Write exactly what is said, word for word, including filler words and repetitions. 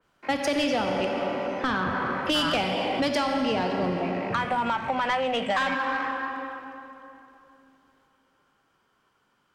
मैं चली जाऊंगी। हाँ ठीक है, मैं जाऊंगी आज घूमने। हाँ तो हम आपको मना भी नहीं कर रहे।